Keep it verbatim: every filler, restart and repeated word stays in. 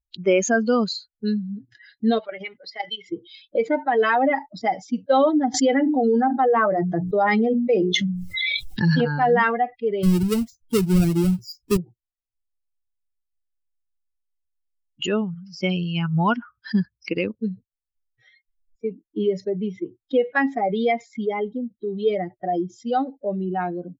de esas dos. Uh-huh. No, por ejemplo, o sea, dice, esa palabra, o sea, si todos nacieran con una palabra tatuada en el pecho, ajá, ¿qué palabra creerías que llevarías tú? Yo, sí, amor, creo. Sí, y después dice, ¿qué pasaría si alguien tuviera traición o milagro?